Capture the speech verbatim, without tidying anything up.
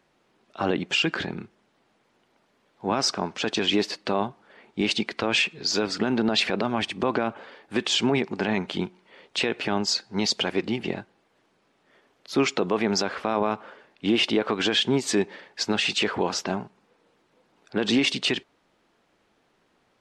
ale i przykrym. Łaską przecież jest to, jeśli ktoś ze względu na świadomość Boga wytrzymuje udręki, cierpiąc niesprawiedliwie. Cóż to bowiem za chwała, jeśli jako grzesznicy znosicie chłostę? Lecz jeśli cierpicie